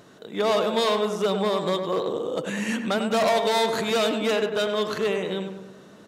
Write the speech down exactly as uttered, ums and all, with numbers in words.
یا امام زمان آقا من ده آقا خیان گردن و خیم